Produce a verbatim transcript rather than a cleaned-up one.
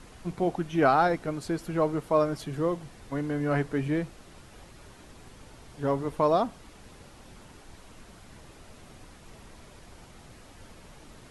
um pouco de Aika, não sei se tu já ouviu falar nesse jogo, um MMORPG. Já ouviu falar?